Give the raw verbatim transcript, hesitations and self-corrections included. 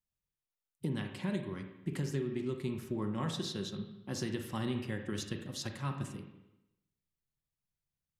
in that category because they would be looking for narcissism as a defining characteristic of psychopathy.